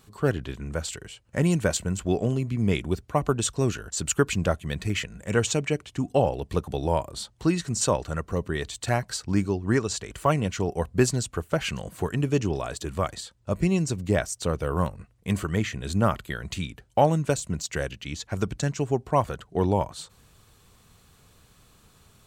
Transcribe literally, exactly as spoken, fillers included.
Accredited investors. Any investments will only be made with proper disclosure, subscription documentation, and are subject to all applicable laws. Please consult an appropriate tax, legal, real estate, financial, or business professional for individualized advice. Opinions of guests are their own. Information is not guaranteed. All investment strategies have the potential for profit or loss.